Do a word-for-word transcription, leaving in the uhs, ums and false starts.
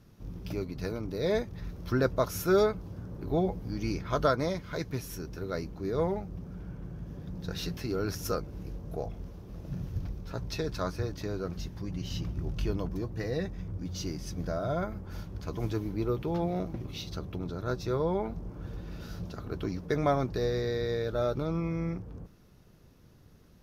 기억이 되는데, 블랙박스 그리고 유리 하단에 하이패스 들어가 있고요. 자, 시트 열선 있고, 사체 자세 제어장치 브이디씨 요 기어 노브 옆에 위치해 있습니다. 자동접이 미러도 역시 작동 잘 하죠. 자, 그래도 육백만 원대라는